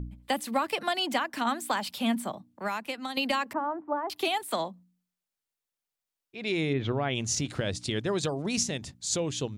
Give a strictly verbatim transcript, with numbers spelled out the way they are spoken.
That's rocketmoney.com slash cancel. rocketmoney.com slash cancel. It is Ryan Seacrest here. There was a recent social